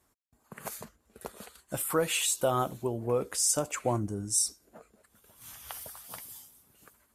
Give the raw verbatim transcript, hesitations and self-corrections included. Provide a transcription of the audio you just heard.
A fresh start will work such wonders.